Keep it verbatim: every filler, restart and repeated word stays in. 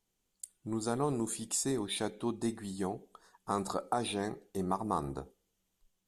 Nous allons nous fixer au château d'Aiguillon, entre Agen et Marmande.